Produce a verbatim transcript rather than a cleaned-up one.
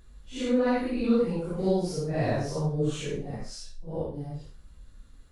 She would likely be looking for bulls and bears on Wall Street next, thought Ned.